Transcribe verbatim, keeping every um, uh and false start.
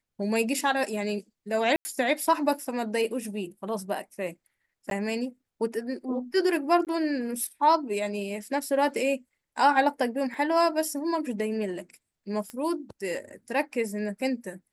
وما يجيش على يعني لو عرفت عيب صاحبك فما تضايقوش بيه، خلاص بقى كفايه. فاهماني؟ وت- وبتدرك برضو ان الصحاب يعني في نفس الوقت ايه، اه علاقتك بيهم حلوه بس هما مش دايمين لك. المفروض تركز انك انت